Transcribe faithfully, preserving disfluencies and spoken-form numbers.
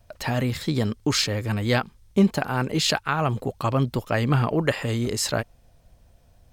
taariikhiyan u sheeganaya inta aan isha caalamku qaban duqaymaha u dhaxeeya Israa'iil